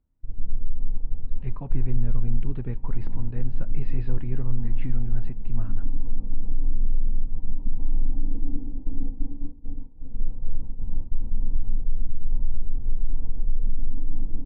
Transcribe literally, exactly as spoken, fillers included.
Le copie vennero vendute per corrispondenza e si esaurirono nel giro di una settimana.